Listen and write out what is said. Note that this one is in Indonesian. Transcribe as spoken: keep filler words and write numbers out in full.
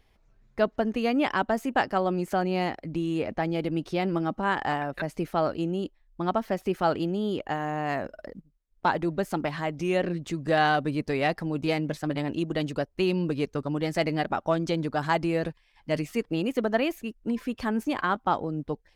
Kepentingannya apa sih Pak kalau misalnya ditanya demikian, mengapa uh, festival ini mengapa festival ini uh, Pak Dubes sampai hadir juga begitu ya, kemudian bersama dengan Ibu dan juga tim begitu. Kemudian saya dengar Pak Konjen juga hadir dari Sydney. Ini sebenarnya signifikansinya apa untuk